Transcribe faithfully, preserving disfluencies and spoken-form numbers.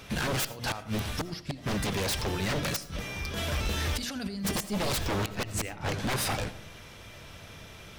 angeschaut haben, wo spielt man Divers Poly am besten. Wie schon erwähnt, ist Divers Poly ein sehr eigener Fall.